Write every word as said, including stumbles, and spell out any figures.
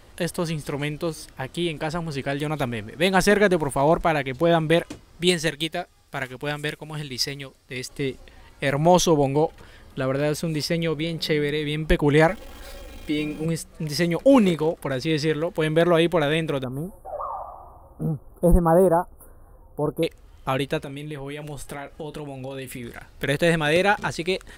estos instrumentos aquí en Casa Musical Jonathan Bembe. Ven, acércate por favor para que puedan ver bien cerquita, para que puedan ver cómo es el diseño de este hermoso bongo. La verdad es un diseño bien chévere, bien peculiar, bien, un, un diseño único, por así decirlo. Pueden verlo ahí por adentro también. Es de madera, porque ahorita también les voy a mostrar otro bongo de fibra, pero este es de madera, así que